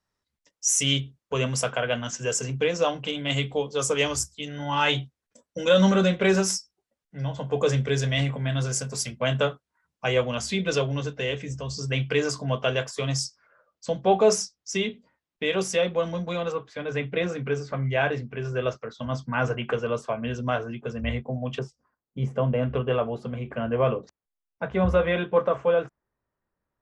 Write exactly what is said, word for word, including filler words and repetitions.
se podemos sacar ganâncias dessas empresas, aunque em México já sabemos que não há um grande número de empresas, não são poucas empresas em México, menos de cento e cinquenta, há algumas fibras, alguns E T Fs, então de empresas como tal de ações são poucas, sim, pero sí hay muy buenas opciones de empresas, empresas familiares, empresas de las personas más ricas, de las familias más ricas de México, muchas están dentro de la Bolsa Mexicana de Valores. Aquí vamos a ver el portafolio